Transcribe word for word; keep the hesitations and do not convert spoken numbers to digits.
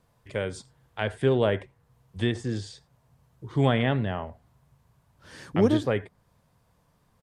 because I feel like this is who I am now. I'm What just if like